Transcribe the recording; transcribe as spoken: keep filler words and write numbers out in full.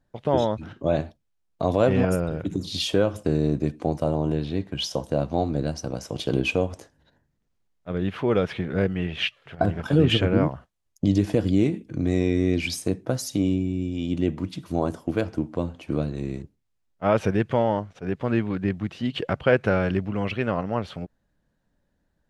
Pourtant, hein. Ouais. En vrai, Et moi, c'était euh, plutôt t-shirt et des pantalons légers que je sortais avant, mais là, ça va sortir le short. ah bah il faut là, parce que ouais, mais chut, il va Après, faire des aujourd'hui, chaleurs. il est férié, mais je sais pas si les boutiques vont être ouvertes ou pas, tu vois, les... Ah, ça dépend, hein. Ça dépend des, bou- des boutiques. Après, t'as les boulangeries, normalement, elles sont.